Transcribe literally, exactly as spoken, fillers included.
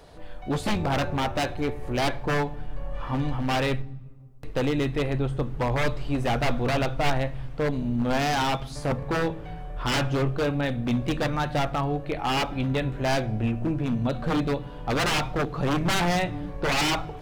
उसी भारत माता के फ्लैग को हम हमारे तले लेते हैं दोस्तों, बहुत ही ज्यादा बुरा लगता है। तो मैं आप सबको हाथ जोड़कर मैं विनती करना चाहता हूं कि आप इंडियन फ्लैग बिल्कुल भी मत खरीदो। अगर आपको खरीदना है तो आप